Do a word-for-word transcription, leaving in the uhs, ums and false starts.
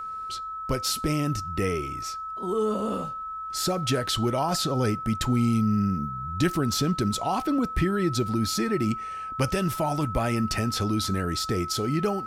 but spanned days. Ugh. Subjects would oscillate between different symptoms, often with periods of lucidity, but then followed by intense hallucinatory states. So you don't